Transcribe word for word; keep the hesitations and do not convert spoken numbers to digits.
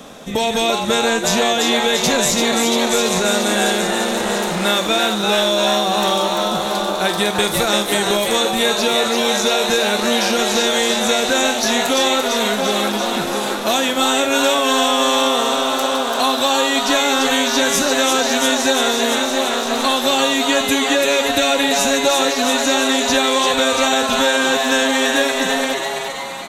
بابات بره جایی به کسی رو بزنه، نه والله اگه بفهمی بابات یه جا رو زده، روش و زمین زدن چی کار میکنی؟ آی مردم، آقایی که همیشه صداش میزنی، آقایی که تو گرفتاری صداش میزنی، جواب رد بهت نمیده.